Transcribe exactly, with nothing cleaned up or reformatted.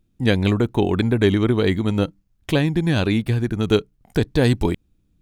ഞങ്ങളുടെ കോഡിന്റെ ഡെലിവറി വൈകുമെന്ന് ക്ലയന്റിനെ അറിയിക്കാതിരുന്നത് തെറ്റായിപ്പോയി.